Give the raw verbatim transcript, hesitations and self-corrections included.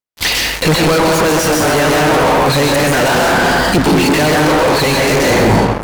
El juego fue desarrollado por Koei Canada y publicado por Koei Tecmo.